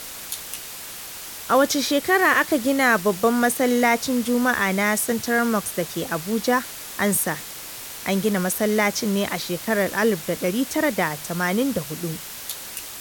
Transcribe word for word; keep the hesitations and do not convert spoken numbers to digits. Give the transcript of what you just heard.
A wace shekara aka gina babban masallacin Juma'a na Central Mosque da ke Abuja? Amsa: An gina masallacin ne a shekarar alif da ɗari tara da tamanin da huɗu.